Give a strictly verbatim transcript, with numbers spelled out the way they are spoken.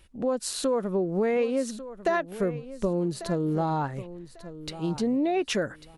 What sort of a way is that for bones to lie? Taint in nature.